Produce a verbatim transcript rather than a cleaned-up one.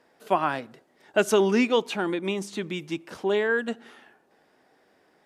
That's a legal term. It means to be declared